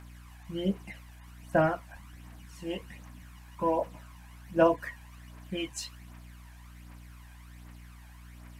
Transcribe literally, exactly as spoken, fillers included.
に、さん、し、ご、ろく、いち